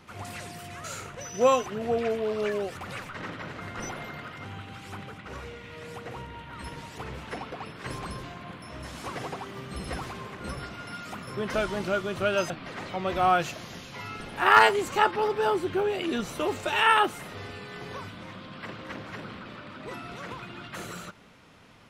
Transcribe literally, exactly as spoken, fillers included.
Whoa, whoa, whoa, whoa, whoa, whoa. Green toy, green toy, green toy, that's... Oh my gosh. Ah, these caterpillar bills are coming at you so fast!